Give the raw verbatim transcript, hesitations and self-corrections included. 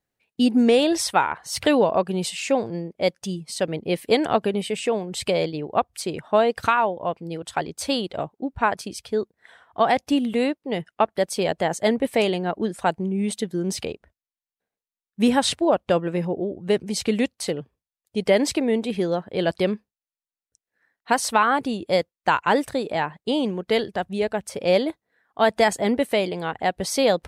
I et mailsvar skriver organisationen, at de som en F N-organisation skal leve op til høje krav om neutralitet og upartiskhed, og at de løbende opdaterer deres anbefalinger ud fra den nyeste videnskab. Vi har spurgt W H O, hvem vi skal lytte til. De danske myndigheder eller dem. Her svarer de, at der aldrig er én model, der virker til alle, og at deres anbefalinger er baseret